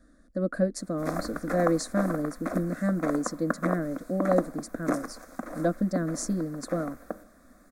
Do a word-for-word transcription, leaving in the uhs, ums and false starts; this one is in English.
There were coats of arms of the various families with whom the Hanburys had intermarried all over these panels, and up and down the ceiling as well.